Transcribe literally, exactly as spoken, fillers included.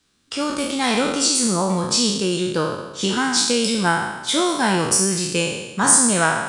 強的なエロティシズムを用いていると批判しているが、生涯を通じてマス目は